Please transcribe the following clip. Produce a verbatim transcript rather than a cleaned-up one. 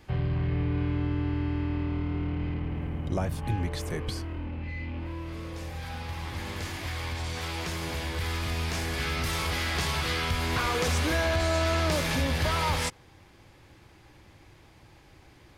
Life in Mixtapes.